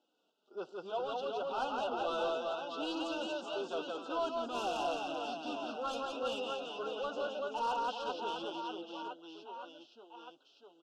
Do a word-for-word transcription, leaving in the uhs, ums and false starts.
The theology behind that was, Jesus is a good man. He did great things, but it wasn't actually.